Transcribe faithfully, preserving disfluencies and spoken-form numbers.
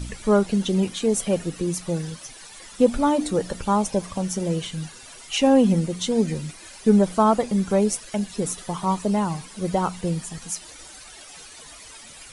broken Januccio's head with these words. He applied to it the plaster of consolation, showing him the children, whom the father embraced and kissed for half an hour without being satisfied.